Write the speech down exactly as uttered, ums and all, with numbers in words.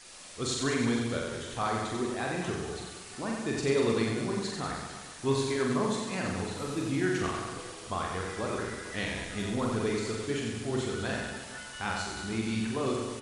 A string with feathers tied to it at intervals, like the tail of a boy's kite, will scare most animals of the deer tribe by their fluttering, and in want of a sufficient force of men, asses may be clothed